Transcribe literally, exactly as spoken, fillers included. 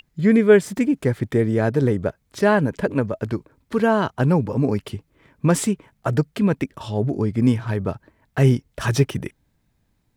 ꯌꯨꯅꯤꯚꯔꯁꯤꯇꯤꯒꯤ ꯀꯦꯐꯦꯇꯦꯔꯤꯌꯥꯗ ꯂꯩꯕ ꯆꯥꯅ-ꯊꯛꯅꯕ ꯑꯗꯨ ꯄꯨꯔꯥ ꯑꯅꯧꯕ ꯑꯃ ꯑꯣꯏꯈꯤ; ꯃꯁꯤ ꯑꯗꯨꯛꯀꯤ ꯃꯇꯤꯛ ꯍꯥꯎꯕ ꯑꯣꯏꯒꯅꯤ ꯍꯥꯏꯕ ꯑꯩ ꯊꯥꯖꯈꯤꯗꯦ꯫